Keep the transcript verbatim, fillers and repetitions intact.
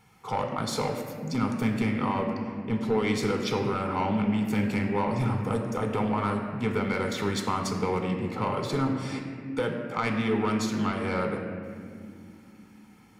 caught myself, you know, thinking of employees that have children at home, and me thinking, well, you know, I, I don't want to give them that extra responsibility because, you know, that idea runs through my head